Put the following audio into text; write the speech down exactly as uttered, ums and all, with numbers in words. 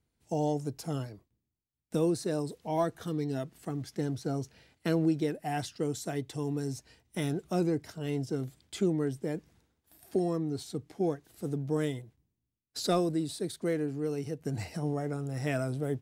all the time. Those cells are coming up from stem cells, and we get astrocytomas and other kinds of tumors that form the support for the brain. So these sixth graders really hit the nail right on the head. I was very